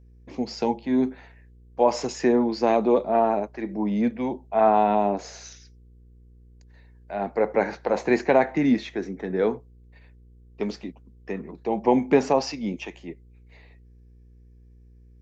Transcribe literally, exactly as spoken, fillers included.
função que possa ser usado, a, atribuído às, para as três características, entendeu? Temos que, então vamos pensar o seguinte aqui.